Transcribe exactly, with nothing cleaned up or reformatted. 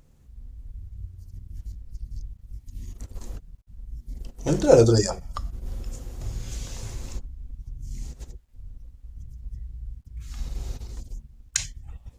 Entré el otro día.